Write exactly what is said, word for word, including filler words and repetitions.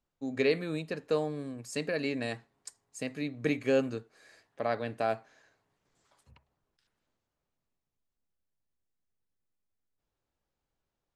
O Grêmio e o Inter estão sempre ali, né? Sempre brigando pra aguentar.